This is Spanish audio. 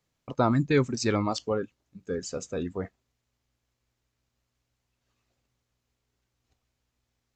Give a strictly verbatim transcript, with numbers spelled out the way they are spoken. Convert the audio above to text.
apartamento y ofrecieron más por él. Entonces hasta ahí fue.